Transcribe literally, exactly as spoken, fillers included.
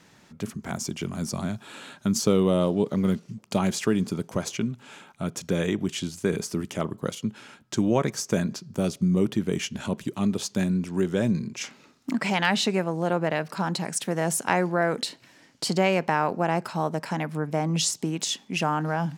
different passage in Isaiah. And so uh, we'll, I'm going to dive straight into the question uh, today, which is this, the recalibrate question. To what extent does motivation help you understand revenge? Okay, and I should give a little bit of context for this. I wrote today about what I call the kind of revenge speech genre